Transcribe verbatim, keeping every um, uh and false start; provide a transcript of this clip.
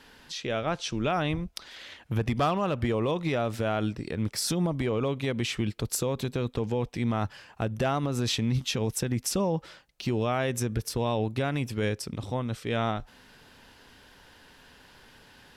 שיערת שוליים, ודיברנו על הביולוגיה ועל מקסום הביולוגיה בשביל תוצאות יותר טובות עם האדם הזה שניטשה רוצה ליצור, כי הוא ראה את זה בצורה אורגנית בעצם, נכון? לפי ה...